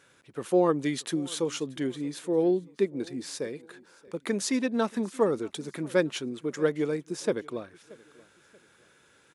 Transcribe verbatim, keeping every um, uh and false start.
He performed these two social duties for old dignity's sake, but conceded nothing further to the conventions which regulate the civic life.